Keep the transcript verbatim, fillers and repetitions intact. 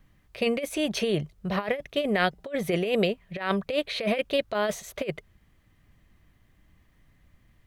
खिंडसी झील भारत के नागपुर जिले में रामटेक शहर के पास स्थित